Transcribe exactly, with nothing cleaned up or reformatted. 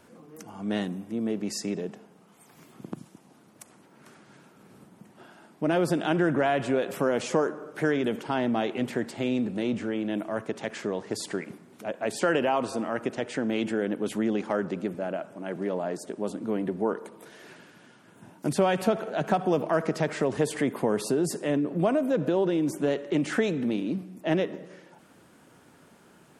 Amen. You may be seated. When I was an undergraduate, for a short period of time, I entertained majoring in architectural history. I, I started out as an architecture major, and it was really hard to give that up when I realized it wasn't going to work. And so I took a couple of architectural history courses, and one of the buildings that intrigued me, and it